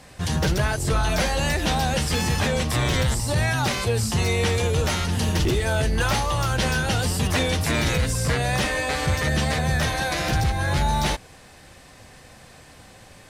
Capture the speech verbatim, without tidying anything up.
And that's why it really hurts, cause you do it to yourself, just you. You're no one else, you do it to yourself.